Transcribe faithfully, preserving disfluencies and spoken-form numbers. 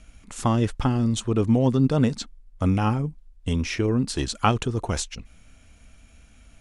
Five pounds would have more than done it, and now insurance is out of the question.